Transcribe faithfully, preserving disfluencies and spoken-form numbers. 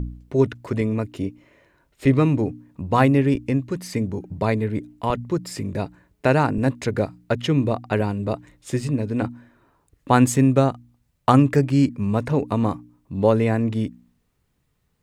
ꯄꯣꯠ ꯈꯨꯗꯤꯡꯃꯛꯀꯤ ꯐꯤꯚꯝꯕꯨ binary ꯏꯟꯄꯨꯠꯁꯤꯡꯕꯨ binary ꯑꯥꯎꯠꯄꯨꯠꯁꯤꯡꯗ ꯇꯔꯥ ꯅꯠꯇ꯭ꯔꯒ ꯑꯆꯨꯝꯕ ꯑꯔꯥꯟꯕ ꯁꯤꯖꯤꯟꯅꯗꯨꯅ ꯄꯥꯟꯁꯤꯟꯕ ꯑꯪꯀꯒꯤ ꯃꯊꯧ ꯑꯃ ꯕꯣꯂꯤꯌꯟꯒꯤ